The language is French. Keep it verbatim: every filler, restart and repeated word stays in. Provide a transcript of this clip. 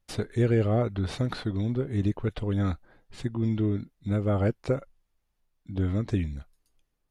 Herrera de cinq secondes et l'Équatorien Segundo Navarrete de vingt et une.